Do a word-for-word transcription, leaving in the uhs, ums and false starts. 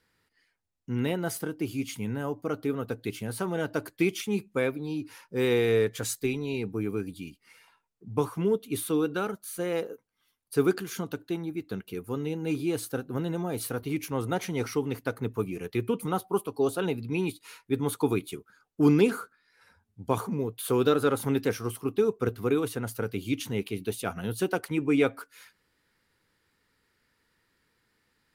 Не на стратегічній, не оперативно-тактичній, а саме на тактичній певній е, частині бойових дій. Бахмут і Солидар – це, це виключно тактильні відтинки. Вони не є, вони не мають стратегічного значення, якщо в них так не повірити. І тут в нас просто колосальна відмінність від московитів. У них Бахмут, Солидар зараз вони теж розкрутили, перетворилося на стратегічне якесь досягнення. Це так ніби як